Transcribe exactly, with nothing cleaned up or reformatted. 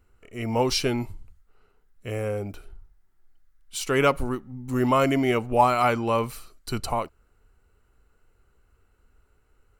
emotion and straight up re- reminding me of why I love to talk.